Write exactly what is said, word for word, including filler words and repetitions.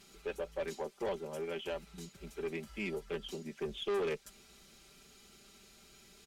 per da fare qualcosa, ma aveva già in preventivo, penso un difensore